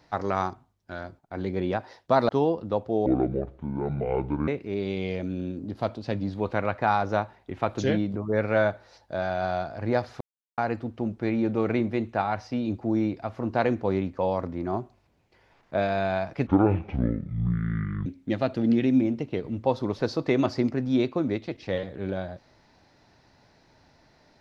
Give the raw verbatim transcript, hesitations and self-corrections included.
parla eh, Allegria, parla dopo la morte della madre e mh, il fatto, sai, di svuotare la casa, il fatto Sì. di dover eh, riaffrontare tutto un periodo, reinventarsi in cui affrontare un po' i ricordi, no? Eh, che Tra l'altro mi... mi ha fatto venire in mente che un po' sullo stesso tema, sempre di Eco, invece c'è il-